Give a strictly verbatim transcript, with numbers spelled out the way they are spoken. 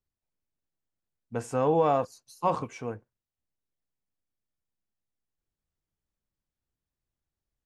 بس هو صاخب شويه.